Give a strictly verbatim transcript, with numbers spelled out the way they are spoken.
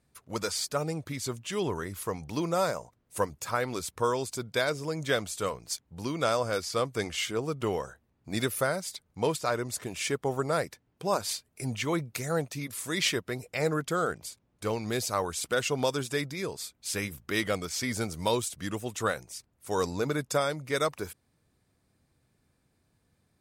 with a stunning piece of jewelry from Blue Nile. From timeless pearls to dazzling gemstones, Blue Nile has something she'll adore. Need it fast? Most items can ship overnight. Plus, enjoy guaranteed free shipping and returns. Don't miss our special Mother's Day deals. Save big on the season's most beautiful trends. For a limited time, get up to